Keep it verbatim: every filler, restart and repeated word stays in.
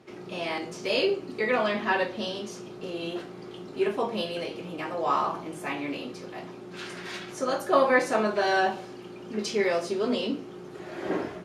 And today you're going to learn how to paint a beautiful painting that you can hang on the wall and sign your name to it. So let's go over some of the materials you will need.